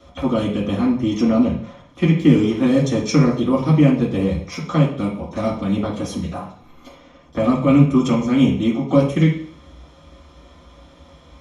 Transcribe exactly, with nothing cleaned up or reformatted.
허가입에 대한 비준안을 튀르키 의회에 제출하기로 합의한 데 대해 축하했다고 백악관이 밝혔습니다. 백악관은 두 정상이 미국과 튀르,